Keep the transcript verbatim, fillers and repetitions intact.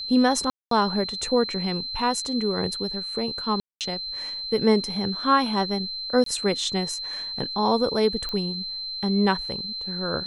He must not allow her to torture him past endurance with her frank comradeship that meant to him high heaven, earth's richness, and all that lay between, and nothing to her.